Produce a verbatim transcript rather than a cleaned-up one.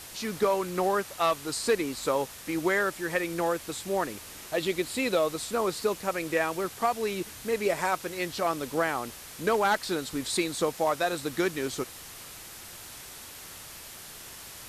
you go north of the city, so beware if you're heading north this morning. As you can see, though, the snow is still coming down. We're probably maybe a half an inch on the ground. No accidents we've seen so far. That is the good news. So